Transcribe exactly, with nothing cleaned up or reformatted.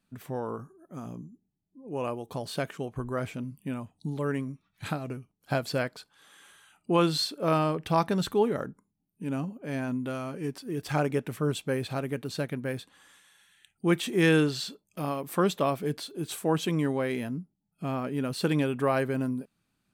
for um, what I will call sexual progression, you know, learning how to have sex, was uh, talk in the schoolyard, you know, and uh, it's it's how to get to first base, how to get to second base, which is, uh, first off, it's it's forcing your way in, uh, you know, sitting at a drive-in and